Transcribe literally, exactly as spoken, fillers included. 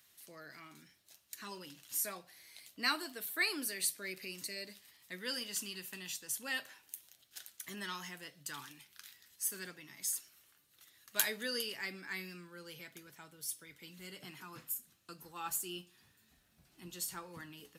for um, Halloween. So now that the frames are spray painted, I really just need to finish this whip, and then I'll have it done. So that'll be nice. But I really, I'm, I'm really happy with how those spray painted and how it's a glossy and just how ornate the